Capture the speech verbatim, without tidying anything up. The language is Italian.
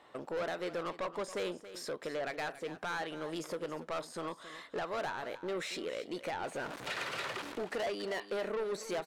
ancora vedono poco senso che le ragazze imparino, visto che non possono lavorare né uscire di casa. Ucraina e Russia